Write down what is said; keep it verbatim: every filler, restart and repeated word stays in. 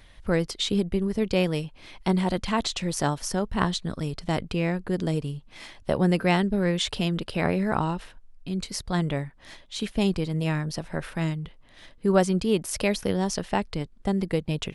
for she had been with her daily, and had attached herself so passionately to that dear good lady, that when the grand barouche came to carry her off into splendour, she fainted in the arms of her friend, who was indeed scarcely less affected than the good-natured